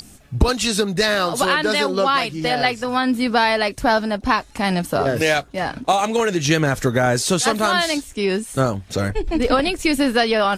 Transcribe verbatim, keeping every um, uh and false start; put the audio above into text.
bunches them down so and it doesn't look white. like he They're has. like the ones you buy like twelve in a pack kind of socks. Yes. Yeah. yeah. Uh, I'm going to the gym after, guys. So sometimes... That's not an excuse. Oh, sorry. The only excuse is that you're on